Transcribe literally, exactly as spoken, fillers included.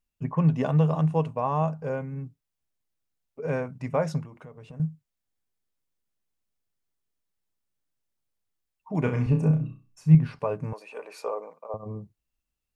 Sekunde, die andere Antwort war ähm, äh, die weißen Blutkörperchen. Puh, da bin ich jetzt äh, zwiegespalten, muss ich ehrlich sagen. Ähm,